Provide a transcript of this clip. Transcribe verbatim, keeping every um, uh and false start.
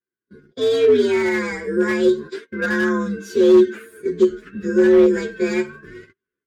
area, light, round shapes, a bit blurry like that.